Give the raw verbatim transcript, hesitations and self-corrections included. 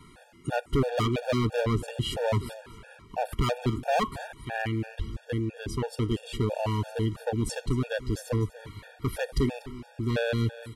that to whenever there was the issue of, of talking talk, and then there's also the issue of the informal settlement that is still affecting the